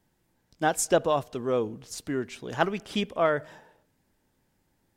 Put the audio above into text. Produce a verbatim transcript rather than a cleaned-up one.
not step off the road spiritually? How do we keep our